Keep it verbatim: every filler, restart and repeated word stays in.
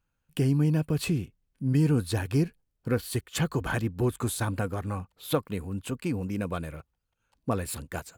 केही महिनापछि मेरो जागिर र शिक्षाको भारी बोझको सामना गर्न सक्ने हुन्छु कि हुँदिनँ भनेर मलाई शङ्का छ।